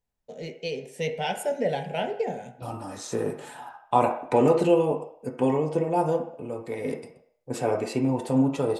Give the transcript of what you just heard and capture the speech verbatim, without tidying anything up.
Eh, eh, se pasan de la raya. No, no, es... eh, Ahora, por otro, por otro lado, lo que, o sea, lo que sí me gustó mucho es